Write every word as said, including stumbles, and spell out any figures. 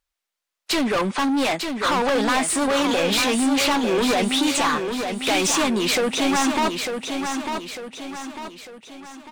阵容方面，后卫拉斯威廉是因伤无缘披甲。感谢你收听完播。